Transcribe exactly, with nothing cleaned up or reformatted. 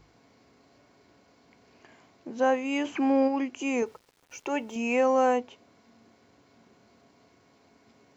завис мультик что делать